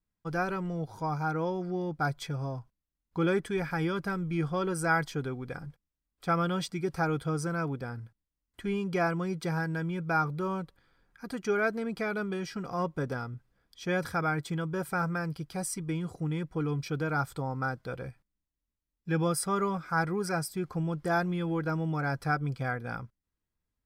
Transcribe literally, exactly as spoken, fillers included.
مادرم و خواهرها و بچه ها. گلای توی حیاتم بیحال و زرد شده بودن. چمناش دیگه تر و تازه نبودن. توی این گرمای جهنمی بغداد حتی جرئت نمی‌کردم بهشون آب بدم. شاید خبرچینا بفهمن که کسی به این خونه پلم شده رفت و آمد داره. لباس‌ها رو هر روز از توی کمد در می‌آوردم و مرتب می‌کردم.